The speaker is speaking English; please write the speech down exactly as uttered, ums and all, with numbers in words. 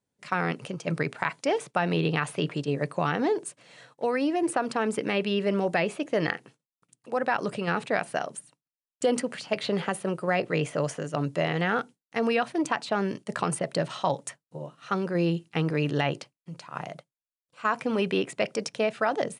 current contemporary practice by meeting our C P D requirements, or even sometimes it may be even more basic than that. What about looking after ourselves? Dental Protection has some great resources on burnout, and we often touch on the concept of HALT, or hungry, angry, late and tired. How can we be expected to care for others?